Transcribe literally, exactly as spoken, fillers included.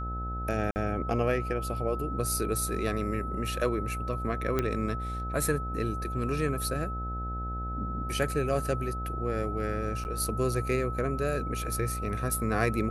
آه، انا رايي كده بصراحه برضه، بس بس يعني م- مش قوي، مش متفق معاك قوي، لان حاسس إن التكنولوجيا نفسها بشكل اللي هو تابلت و- وصبورة ذكية والكلام ده مش أساسي. يعني حاسس إن عادي